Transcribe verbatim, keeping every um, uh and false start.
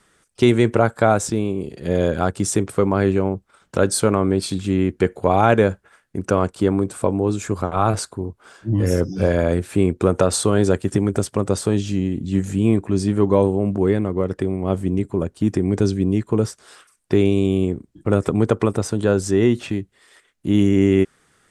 Quem vem pra cá, assim, é, aqui sempre foi uma região tradicionalmente de pecuária, então aqui é muito famoso o churrasco, é, Nossa. é, enfim, plantações. Aqui tem muitas plantações de, de vinho, inclusive o Galvão Bueno agora tem uma vinícola aqui, tem muitas vinícolas, tem planta- muita plantação de azeite.